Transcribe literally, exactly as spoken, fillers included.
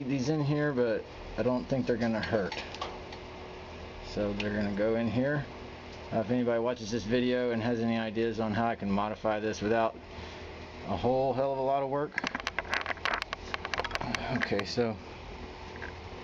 these in here, but I don't think they're gonna hurt. So they're gonna go in here. Uh, if anybody watches this video and has any ideas on how I can modify this without a whole hell of a lot of work. Okay, so